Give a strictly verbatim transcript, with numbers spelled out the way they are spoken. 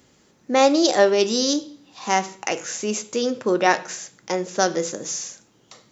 many already have existing products and services